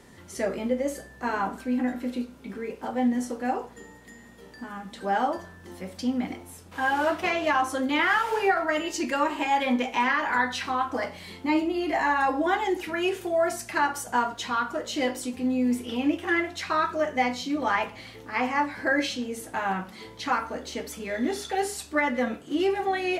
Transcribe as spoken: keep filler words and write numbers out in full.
So into this uh, three hundred fifty degree oven this will go. Uh, twelve to fifteen minutes. Okay, y'all, so now we are ready to go ahead and to add our chocolate. Now you need uh, one and three fourths cups of chocolate chips. You can use any kind of chocolate that you like. I have Hershey's uh, chocolate chips here. I'm just going to spread them evenly